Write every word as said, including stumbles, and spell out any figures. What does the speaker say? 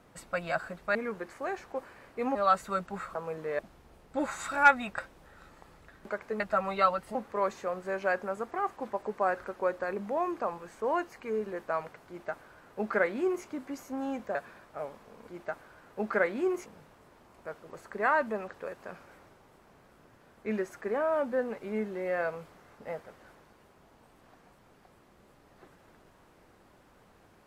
поехать. Не любит флешку. Ему взяла свой пуфром или пуфровик. Как-то этому я вот проще, он заезжает на заправку, покупает какой-то альбом, там Высоцкий или там какие-то украинские песни, какие-то украинские, как его, Скрябин, кто это? Или Скрябин, или этот.